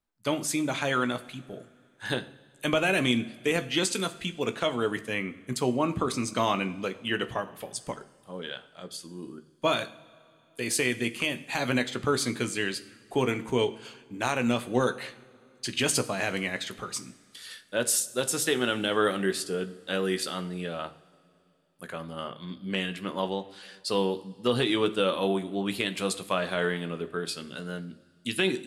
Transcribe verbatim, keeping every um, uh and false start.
don't seem to hire enough people. And by that, I mean, they have just enough people to cover everything until one person's gone and like your department falls apart. Oh yeah, absolutely. But they say they can't have an extra person because there's quote unquote not enough work to justify having an extra person. That's that's a statement I've never understood, at least on the uh, like on the management level. So they'll hit you with the oh well we can't justify hiring another person, and then you think